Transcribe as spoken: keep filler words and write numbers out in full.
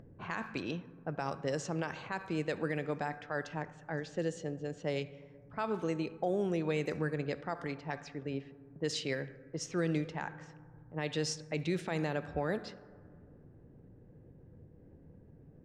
happy about this. I'm not happy that we're going to go back to our tax, our citizens and say, probably the only way that we're going to get property tax relief this year is through a new tax. And I just, I do find that abhorrent.